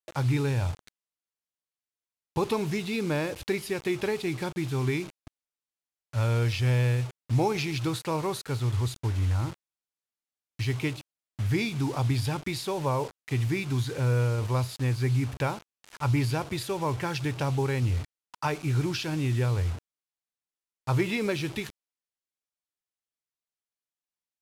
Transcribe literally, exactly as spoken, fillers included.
a Gilea. Potom vidíme v tridsiatej tretej kapitoli, že Mojžiš dostal rozkaz od Hospodina, že keď vyjdu, aby zapisoval, keď vyjdu z, e, vlastne z Egypta, aby zapisoval každé táborenie, aj ich rušanie ďalej. A vidíme, že tých